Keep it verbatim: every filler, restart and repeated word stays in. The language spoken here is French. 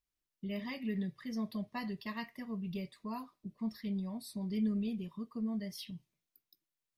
Les règles ne présentant pas de caractère obligatoire ou contraignant sont dénommées des recommandations.